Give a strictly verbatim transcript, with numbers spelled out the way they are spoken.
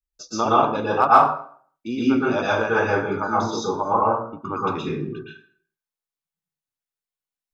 not let up, even after having come so far, he continued.